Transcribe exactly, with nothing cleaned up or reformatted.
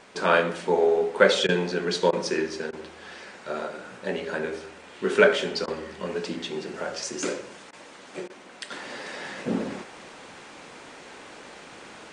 time for questions and responses and uh, any kind of reflections on, on the teachings and practices there.